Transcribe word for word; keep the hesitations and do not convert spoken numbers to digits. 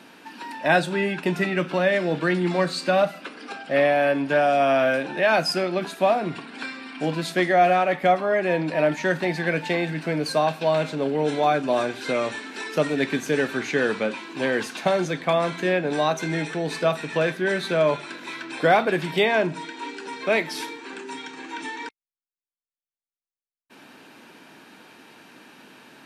As we continue to play, we'll bring you more stuff. And uh, yeah, so it looks fun. We'll just figure out how to cover it, and, and I'm sure things are going to change between the soft launch and the worldwide launch, so something to consider for sure. But there's tons of content and lots of new cool stuff to play through, so grab it if you can. Thanks.